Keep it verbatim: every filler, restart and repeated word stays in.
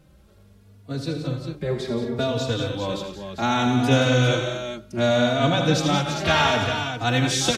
Bellshill. Bellshill it was. And uh, uh, I met this lad's dad, and he was so